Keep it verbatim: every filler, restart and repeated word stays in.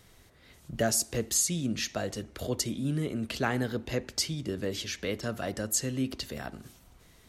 Das Pepsin spaltet Proteine in kleinere Peptide, welche später weiter zerlegt werden.